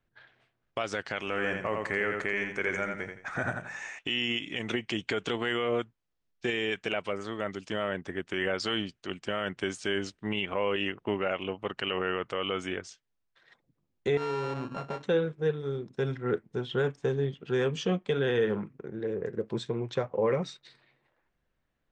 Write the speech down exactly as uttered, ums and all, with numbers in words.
Para sacarlo bien. Ok, ok, interesante. Y Enrique, ¿y qué otro juego te, te la pasas jugando últimamente? Que te digas, uy, últimamente este es mi hobby jugarlo porque lo juego todos los días. Eh, Aparte del, del, del, Re- del Red Dead Redemption, que le, le, le puse muchas horas,